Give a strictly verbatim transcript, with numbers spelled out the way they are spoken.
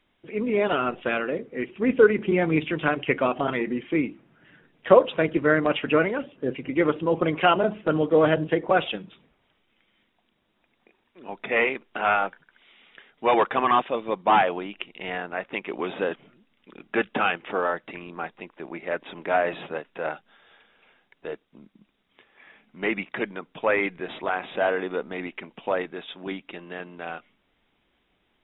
Indiana on Saturday, a three thirty p m Eastern Time kickoff on A B C. Coach, thank you very much for joining us. If you could give us some opening comments, then we'll go ahead and take questions. Okay. Uh, well, we're coming off of a bye week, and I think it was a good time for our team. I think that we had some guys that uh, that maybe couldn't have played this last Saturday, but maybe can play this week, and then uh,